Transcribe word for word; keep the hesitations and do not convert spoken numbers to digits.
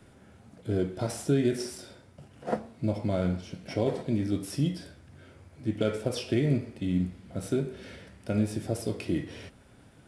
äh, Paste jetzt nochmal schaut, wenn die so zieht, die bleibt fast stehen, die Masse, dann ist sie fast okay.